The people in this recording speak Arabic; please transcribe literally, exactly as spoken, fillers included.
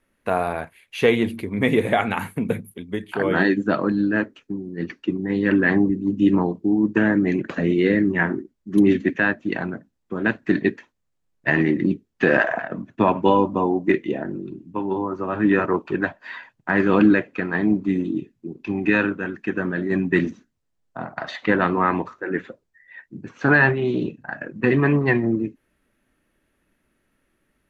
انت شايل كمية يعني عندك في البيت انا شوية. عايز اقول لك ان الكميه اللي عندي دي دي موجوده من ايام، يعني دي مش بتاعتي انا، اتولدت لقيتها. يعني لقيت آه، بتوع بابا وج... يعني بابا هو صغير وكده. عايز اقول لك كان عندي يمكن جردل كده مليان بلي، آه، اشكال انواع مختلفه. بس انا يعني دايما يعني